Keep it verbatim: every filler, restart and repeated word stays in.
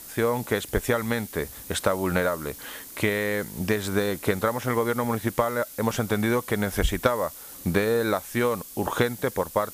que especialmente está vulnerable, que desde que entramos en el gobierno municipal hemos entendido que necesitaba de la acción urgente por parte